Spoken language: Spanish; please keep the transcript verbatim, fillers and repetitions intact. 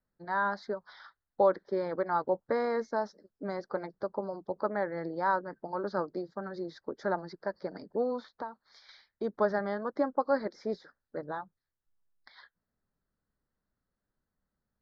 gimnasio, porque, bueno, hago pesas, me desconecto como un poco de mi realidad, me pongo los audífonos y escucho la música que me gusta y pues al mismo tiempo hago ejercicio, ¿verdad?